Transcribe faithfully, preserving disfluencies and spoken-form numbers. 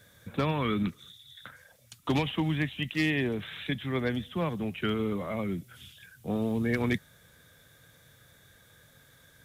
Maintenant, euh, comment je peux vous expliquer? C'est toujours la même histoire. Donc, euh, voilà, on est, on est